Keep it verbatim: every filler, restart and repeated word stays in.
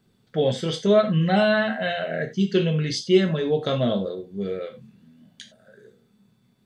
спонсорство на титульном листе моего канала в